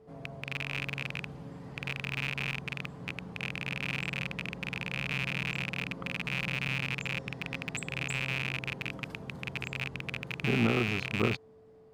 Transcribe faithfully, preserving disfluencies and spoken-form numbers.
Who knows, it's best